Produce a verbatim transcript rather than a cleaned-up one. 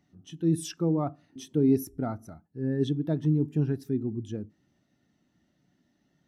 Czy to jest szkoła, czy to jest praca, żeby także nie obciążać swojego budżetu.